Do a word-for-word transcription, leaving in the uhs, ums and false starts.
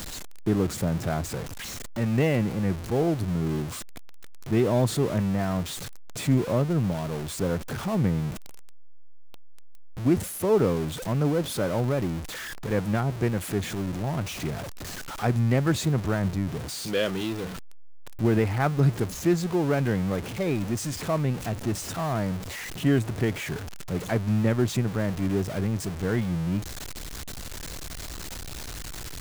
It looks fantastic. And then, in a bold move, they also announced two other models that are coming with photos on the website already that have not been officially launched yet. I've never seen a brand do this. Yeah, me either. Where they have like the physical rendering, like, hey, this is coming at this time. Here's the picture. Like, I've never seen a brand do this. I think it's a very unique